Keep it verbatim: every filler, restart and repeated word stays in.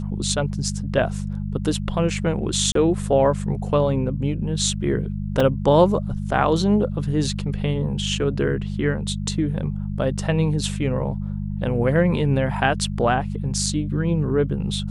was sentenced to death, but this punishment was so far from quelling the mutinous spirit that above a thousand of his companions showed their adherence to him by attending his funeral and wearing in their hats black and sea green ribbons